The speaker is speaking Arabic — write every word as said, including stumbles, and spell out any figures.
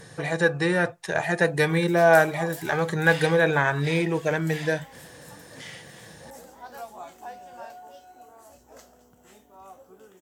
الحتت ديت حتت جميلة، الحتت الأماكن هناك جميلة اللي على النيل وكلام من ده.